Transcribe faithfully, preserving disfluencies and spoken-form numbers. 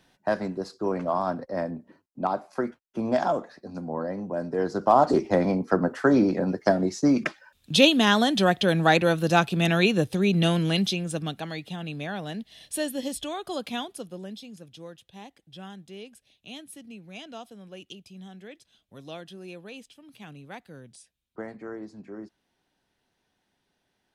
having this going on and not freaking out in the morning when there's a body hanging from a tree in the county seat. Jay Mallon, director and writer of the documentary The Three Known Lynchings of Montgomery County, Maryland, says the historical accounts of the lynchings of George Peck, John Diggs, and Sidney Randolph in the late eighteen hundreds were largely erased from county records. Grand juries and juries